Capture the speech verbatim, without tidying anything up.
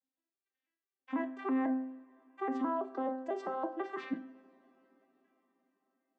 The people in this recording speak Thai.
ถ้าชอบก็จะชอบนะคะ